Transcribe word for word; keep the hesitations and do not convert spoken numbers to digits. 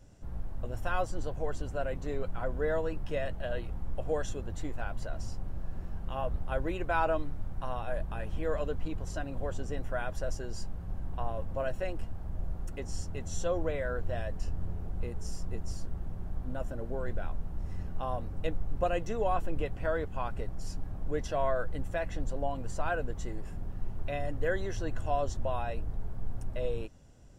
Of the thousands of horses that I do, I rarely get a, a horse with a tooth abscess. Um, I read about them, uh, I, I hear other people sending horses in for abscesses, uh, but I think it's it's so rare that it's it's nothing to worry about. Um, and, but I do often get periopockets, which are infections along the side of the tooth, and they're usually caused by a